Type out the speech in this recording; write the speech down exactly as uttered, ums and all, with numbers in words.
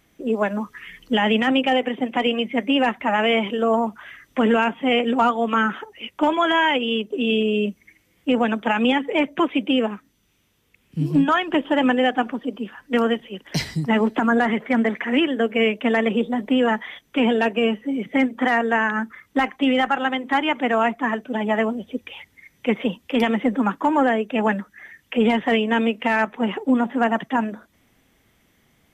Y bueno, la dinámica de presentar iniciativas cada vez lo pues lo hace lo hago más cómoda y, y, y bueno, para mí es, es positiva. Uh-huh. No empecé de manera tan positiva, debo decir. Me gusta más la gestión del cabildo que, que la legislativa, que es en la que se centra la, la actividad parlamentaria, pero a estas alturas ya debo decir que, que sí, que ya me siento más cómoda y que bueno, que ya esa dinámica pues uno se va adaptando.